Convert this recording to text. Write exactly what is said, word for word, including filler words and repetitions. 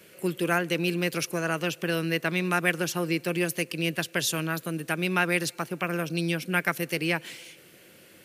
cultural de mil metros cuadrados, pero donde también va a haber dos auditorios de quinientas personas, donde también va a haber espacio para los niños, una cafetería.